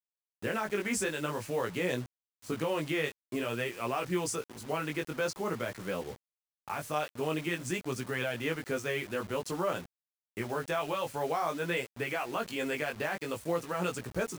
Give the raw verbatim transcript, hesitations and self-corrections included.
they're not going to be sitting at number four again. So go and get, you know, they a lot of people wanted to get the best quarterback available. I thought going and getting Zeke was a great idea because they, they're built to run. It worked out well for a while, and then they, they got lucky, and they got Dak in the fourth round as a compens-